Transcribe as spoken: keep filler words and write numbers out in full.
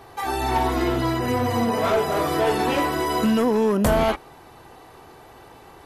నువ్వు నా